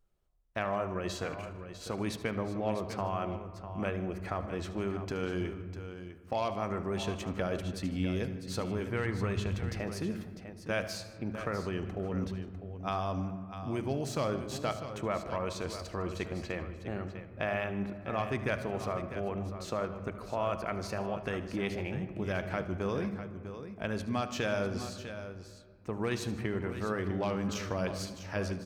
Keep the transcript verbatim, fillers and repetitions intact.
our own research. So we spend a lot of time meeting with companies. We would do five hundred research engagements a year. So we're very research intensive. That's incredibly important. Um, we've also stuck to our process through thick and thin. And, and I think that's also important so the clients understand what they're getting with our capability. And as much as the recent period of very low interest rates has